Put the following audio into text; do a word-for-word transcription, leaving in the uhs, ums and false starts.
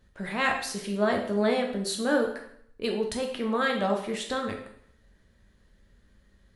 Perhaps if you light the lamp and smoke, it will take your mind off your stomach.